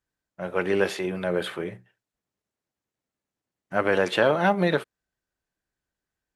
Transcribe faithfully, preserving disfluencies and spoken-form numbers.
A Gorila sí, una vez fui. A ver al Chavo. Ah, mira.